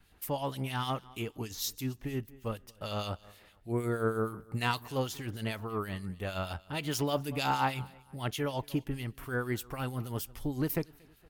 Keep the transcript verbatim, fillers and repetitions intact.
falling out. It was stupid, but uh, we're now closer than ever, and uh, I just love the guy. Want you to all keep him in prayer. He's probably one of the most prolific